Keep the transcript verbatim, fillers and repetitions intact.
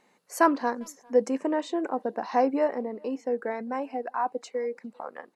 Sometimes, the definition of a behavior in an ethogram may have arbitrary components.